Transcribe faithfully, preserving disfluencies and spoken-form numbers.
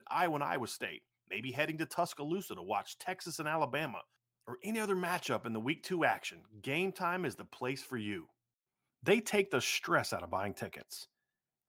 Iowa and Iowa State, maybe heading to Tuscaloosa to watch Texas and Alabama, or any other matchup in the week two action, Game Time is the place for you. They take the stress out of buying tickets.